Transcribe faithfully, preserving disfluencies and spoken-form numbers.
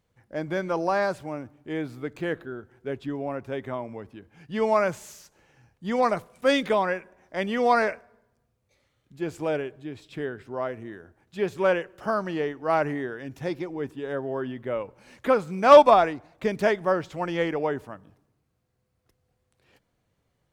And then the last one is the kicker that you want to take home with you. You want to, you want to think on it, and you want to just let it just cherish right here. Just let it permeate right here and take it with you everywhere you go. Because nobody can take verse twenty-eight away from you.